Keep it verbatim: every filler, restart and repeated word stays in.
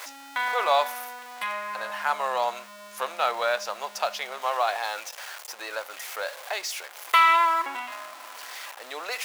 pull off, and then hammer on from nowhere, so I'm not touching it with my right hand, to the eleventh fret A string. And you'll literally